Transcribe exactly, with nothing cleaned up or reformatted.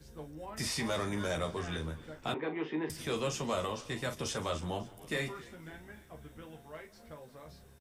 τη σήμερον ημέρα, όπως λέμε. Αν κάποιος είναι στοιχειωδώς σοβαρός και έχει αυτοσεβασμό και